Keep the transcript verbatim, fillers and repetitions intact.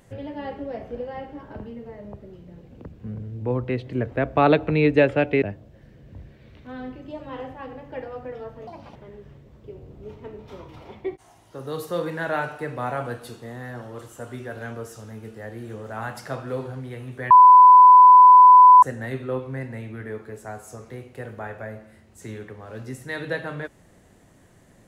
लगाया था वैसे लगाया था, अभी लगाया था पनीर डाल। बहुत टेस्टी लगता है, पालक पनीर जैसा टेस्ट है। हाँ क्योंकि हमारा साग ना कड़वा कड़वा सा क्यों मीठा मीठा है। तो दोस्तों अभी ना रात के बारह बज चुके हैं और सभी कर रहे हैं बस सोने की तैयारी। और आज का ब्लॉग हम यहीं पे से नए ब्लॉग में नई वीडियो के साथ। So take care, bye bye, C you tomorrow. जिसने अभी तक हमें